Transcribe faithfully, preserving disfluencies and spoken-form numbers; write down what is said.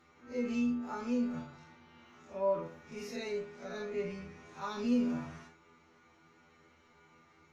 पे भी आमीन कहा और तीसरे कदम पे भी आमीन कहा।